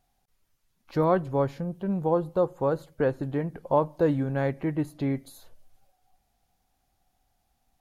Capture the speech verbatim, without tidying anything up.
George Washington was the first President of the United States.